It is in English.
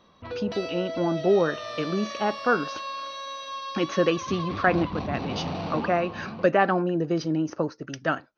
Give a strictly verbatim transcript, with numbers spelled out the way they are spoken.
people ain't on board, at least at first, until they see you pregnant with that vision, okay? But that don't mean the vision ain't supposed to be done.